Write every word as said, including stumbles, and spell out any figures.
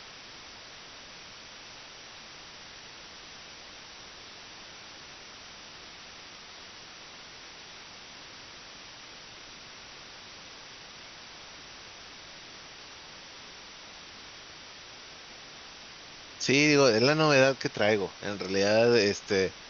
Sí, digo, es la novedad que traigo. En realidad, este,